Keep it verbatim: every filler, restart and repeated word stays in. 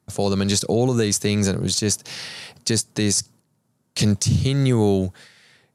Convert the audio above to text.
for them, and just all of these things. And it was just, just this continual